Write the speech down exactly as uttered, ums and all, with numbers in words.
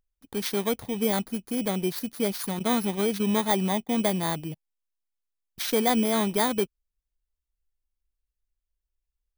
peut se retrouver impliqué dans des situations dangereuses ou moralement condamnables. Cela met en garde